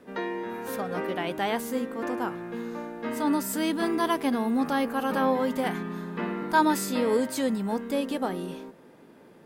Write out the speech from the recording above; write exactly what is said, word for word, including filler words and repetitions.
そのくらいたやすいことだ。その水分だらけの重たい体を置いて魂を宇宙に持っていけばいい。